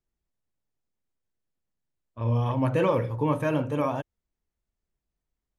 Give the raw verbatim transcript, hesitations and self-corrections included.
هو هما طلعوا، الحكومة فعلا طلعوا